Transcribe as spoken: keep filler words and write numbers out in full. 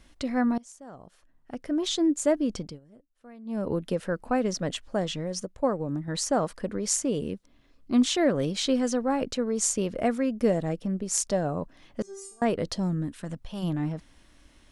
to her myself. I commissioned Zebby to do it, for I knew it would give her quite as much pleasure as the poor woman herself could receive, and surely she has a right to receive every good I can bestow as a slight atonement for the pain I have